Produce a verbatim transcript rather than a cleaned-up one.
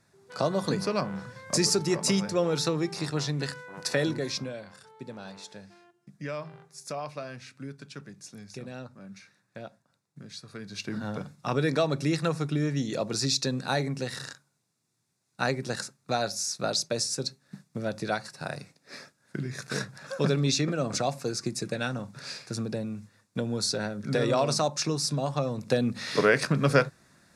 Kann noch ein bisschen. So lange. Es ist so die Zeit, wo man so wirklich wahrscheinlich die Felge ist näher bei den meisten. Ja, das Zahnfleisch blutet schon ein bisschen. So. Genau. Mensch. Ja. Das ist so ein bisschen der Stümpen. Ja. Aber dann gehen wir gleich noch für Glühwein. Aber es ist dann eigentlich... Eigentlich wäre es besser, man wäre direkt heim. Vielleicht, ja. Oder man ist immer noch am Arbeiten, das gibt es ja dann auch noch. Dass man dann noch muss, äh, den ja. Jahresabschluss machen und dann... Projekt mit noch fertig.